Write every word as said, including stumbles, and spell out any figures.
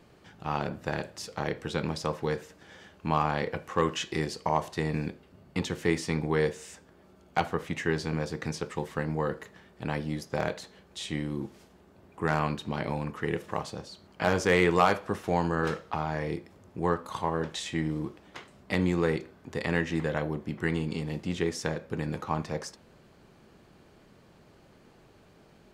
uh, that I present myself with. My approach is often interfacing with Afrofuturism as a conceptual framework, and I use that to ground my own creative process. As a live performer, I work hard to emulate the energy that I would be bringing in a D J set, but in the context